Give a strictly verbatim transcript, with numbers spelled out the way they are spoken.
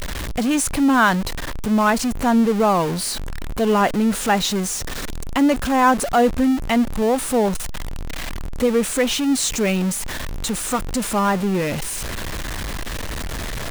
At his command the mighty thunder rolls, the lightning flashes, and the clouds open and pour forth their refreshing streams to fructify the earth.